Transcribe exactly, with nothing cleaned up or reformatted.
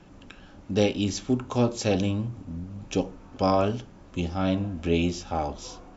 there is food court selling Jokbal behind Bray's house